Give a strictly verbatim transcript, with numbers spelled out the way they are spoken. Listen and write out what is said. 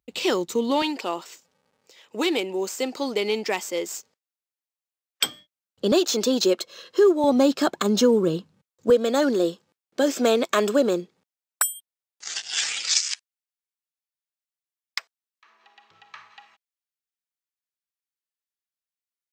a kilt or loincloth. Women wore simple linen dresses. In ancient Egypt, who wore makeup and jewellery? Women only, both men and women.